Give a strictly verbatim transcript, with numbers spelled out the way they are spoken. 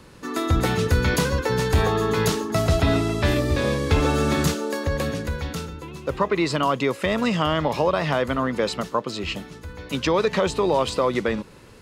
The property is an ideal family home or holiday haven or investment proposition. Enjoy the coastal lifestyle you've been